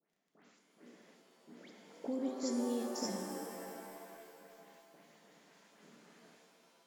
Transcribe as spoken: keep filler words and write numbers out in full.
Курица не яйца.